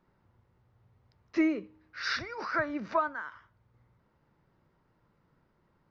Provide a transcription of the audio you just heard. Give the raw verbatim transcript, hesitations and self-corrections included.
ты шлюха ивана